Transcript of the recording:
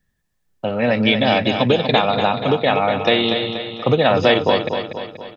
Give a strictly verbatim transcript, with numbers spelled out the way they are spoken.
Ờ, nghĩa là nhìn á hả, thì không biết là cái nào là rắn, không biết cái nào là dây không biết cái nào là dây của